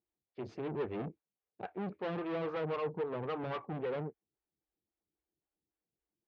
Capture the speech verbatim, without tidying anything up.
Kesinlikle değil. Ya, ilkbahar biraz daha bana o konularda makul gelen